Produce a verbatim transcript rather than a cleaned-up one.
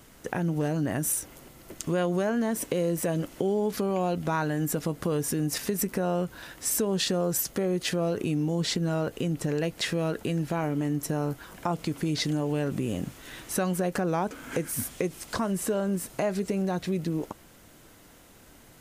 and wellness. Well, wellness is an overall balance of a person's physical, social, spiritual, emotional, intellectual, environmental, occupational well-being. Sounds like a lot. It's it concerns everything that we do.